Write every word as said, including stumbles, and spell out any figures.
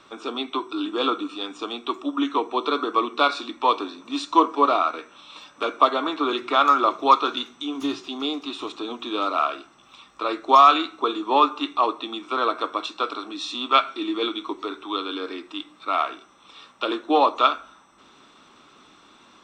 finanziamento, a livello di finanziamento pubblico potrebbe valutarsi l'ipotesi di scorporare dal pagamento del canone la quota di investimenti sostenuti dalla RAI, tra i quali quelli volti a ottimizzare la capacità trasmissiva e il livello di copertura delle reti RAI. Tale quota